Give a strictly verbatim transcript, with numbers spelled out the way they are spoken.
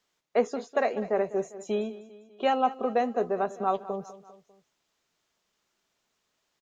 Estus tre interese scii, kial la prudento devas malkonsenti.